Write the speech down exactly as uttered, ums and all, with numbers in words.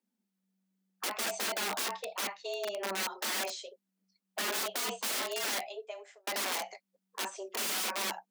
a questão aqui, aqui no Nordeste, eu nem pensaria em ter um chuveiro elétrico. Assim, tem água